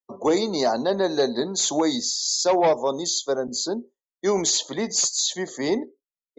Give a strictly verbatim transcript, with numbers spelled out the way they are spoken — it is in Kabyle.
deg wayen yeɛnan allalen swayes ssawaḍen isefra-nsen i umseflid s tesfifin